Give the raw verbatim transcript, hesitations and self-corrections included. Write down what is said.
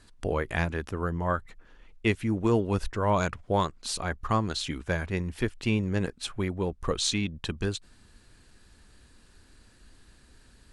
Boy added the remark, "If you will withdraw at once, I promise you that in fifteen minutes we will proceed to business."